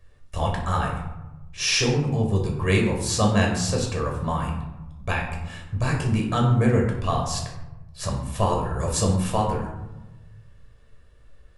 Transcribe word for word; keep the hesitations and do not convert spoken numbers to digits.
thought I, shone over the grave of some ancestor of mine, back, back in the unmirrored past, some father of some father.